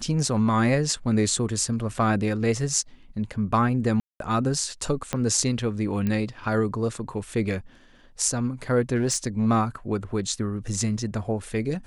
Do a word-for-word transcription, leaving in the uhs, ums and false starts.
Latins or Mayas, when they sought to simplify their letters and combine them with others, took from the center of the ornate hieroglyphical figure some characteristic mark with which they represented the whole figure.